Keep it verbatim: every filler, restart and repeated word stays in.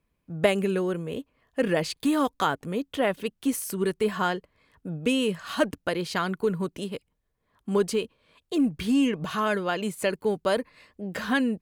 بنگلور میں رش کے اوقات میں ٹریفک کی صورت حال بے حد پریشان کن ہوتی ہے۔ مجھے ان بھیڑ بھاڑ والی سڑکوں پر گھنٹوں